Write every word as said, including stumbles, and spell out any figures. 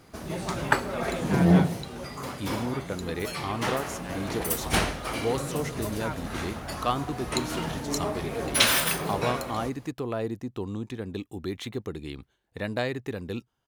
ഇരുന്നൂറ് ടൺ വരെ anthrax ബീജകോശം Vozrozhdeniya ദ്വീപിലെ കാന്തുബെക്കിൽ സൂക്ഷിച്ച് സംഭരിക്കുകയും അവ ആയിരത്തി തൊള്ളായിരത്തി തൊണ്ണൂറ്റി രണ്ടിൽ ഉപേക്ഷിക്കപ്പെടുകയും രണ്ടായിരത്തി രണ്ടിൽ